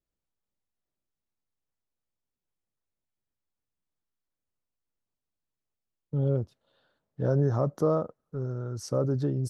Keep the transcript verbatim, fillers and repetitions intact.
Evet. Yani hatta e, sadece